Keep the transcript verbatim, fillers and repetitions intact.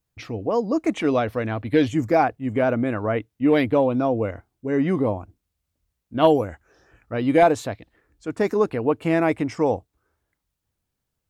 control. Well, look at your life right now, because you've got, you've got a minute, right? You ain't going nowhere. Where are you going? Nowhere, right? You got a second. So take a look at what can I control?